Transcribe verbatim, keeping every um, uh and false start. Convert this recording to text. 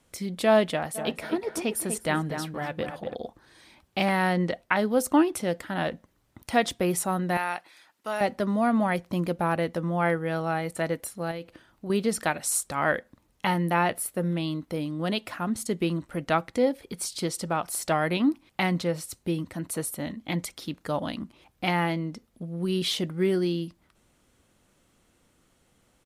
to judge us, it kind of takes us down this rabbit hole. And I was going to kind of touch base on that, but the more and more I think about it, the more I realize that it's like, we just got to start. And that's the main thing. When it comes to being productive, it's just about starting and just being consistent and to keep going. And we should really